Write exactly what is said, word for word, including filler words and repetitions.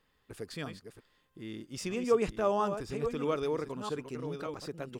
Perfección. Y, y si bien yo había estado antes en este lugar, debo reconocer que nunca pasé tanto